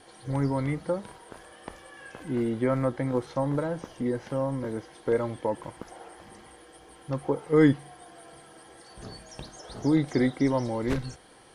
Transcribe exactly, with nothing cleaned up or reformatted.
muy bonito y yo no tengo sombras y eso me desespera un poco. No puedo... ¡Uy! Uy, creí que iba a morir.